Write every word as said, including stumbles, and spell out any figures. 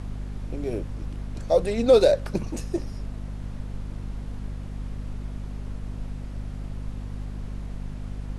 How do you know that?